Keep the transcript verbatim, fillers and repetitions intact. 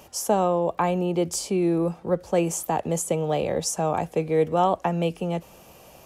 So I needed to replace that missing layer. So I figured, well, I'm making a